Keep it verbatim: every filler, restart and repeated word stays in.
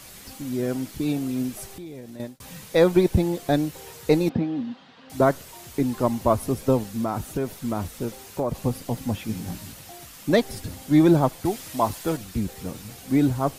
C M, K means K N N, everything and anything that encompasses the massive, massive corpus of machine learning. Next, we will have to master deep learning. We'll have